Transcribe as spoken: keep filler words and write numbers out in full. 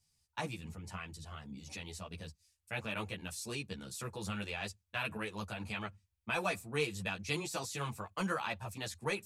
I've even from time to time used Genucel because, frankly, I don't get enough sleep and those circles under the eyes, not a great look on camera. My wife raves about Genucel serum for under-eye puffiness, great